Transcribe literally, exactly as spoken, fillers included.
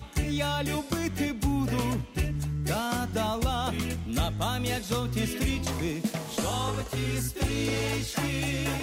Я любити буду та дала на пам'ять жовті стрічки, жовті стрічки.